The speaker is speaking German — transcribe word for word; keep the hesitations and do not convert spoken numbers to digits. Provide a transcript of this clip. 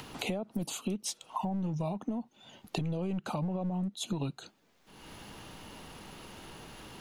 kehrt mit Fritz Arno Wagner, dem neuen Kameramann, zurück.